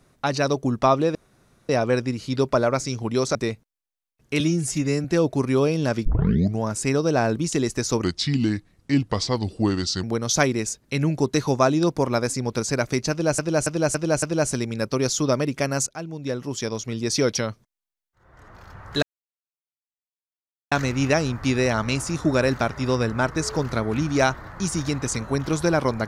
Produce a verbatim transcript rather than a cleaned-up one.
hallado culpable de haber dirigido palabras injuriosas. El incidente ocurrió en la victoria uno a cero de la albiceleste sobre Chile el pasado jueves en Buenos Aires, en un cotejo válido por la decimotercera fecha de las, de las, de las, de las, de las eliminatorias sudamericanas al Mundial Rusia dos mil dieciocho. La medida impide a Messi jugar el partido del martes contra Bolivia y siguientes encuentros de la ronda